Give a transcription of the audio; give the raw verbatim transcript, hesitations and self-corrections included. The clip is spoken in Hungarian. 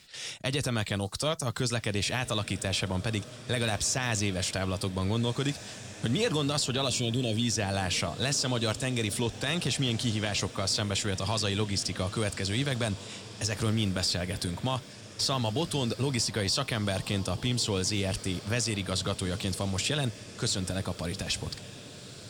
Egyetemeken oktat, a közlekedés átalakításában pedig legalább száz éves távlatokban gondolkodik, hogy miért gond az, hogy alacsony a Duna vízállása, lesz-e magyar tengeri flottánk, és milyen kihívásokkal szembesülhet a hazai logisztika a következő években, ezekről mind beszélgetünk ma. Szalma Botond logisztikai szakemberként, a Pimszol zé er té vezérigazgatójaként van most jelen. Köszöntelek a Paritás Podcast.